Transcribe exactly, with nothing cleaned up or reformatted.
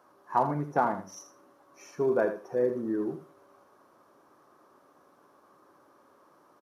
How many times should I tell you?